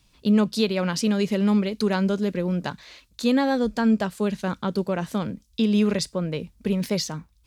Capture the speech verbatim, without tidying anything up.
y no quiere, aún así no dice el nombre, Turandot le pregunta: ¿quién ha dado tanta fuerza a tu corazón? Y Liu responde: princesa.